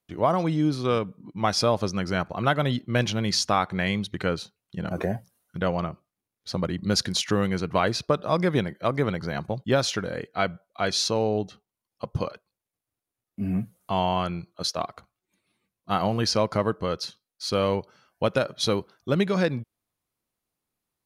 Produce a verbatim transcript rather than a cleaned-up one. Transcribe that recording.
why don't we use uh, myself as an example? I'm not going to mention any stock names because, you know, okay. I don't want to somebody misconstruing his advice, but I'll give you an, I'll give an example. Yesterday, I, I sold a put mm-hmm. on a stock. I only sell covered puts. So what that, so let me go ahead and